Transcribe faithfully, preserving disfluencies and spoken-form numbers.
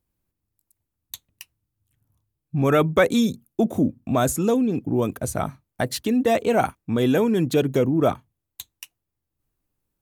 Murabba'i uku masu launin ruwan ƙasa a cikin da'ira mai launin jar garura.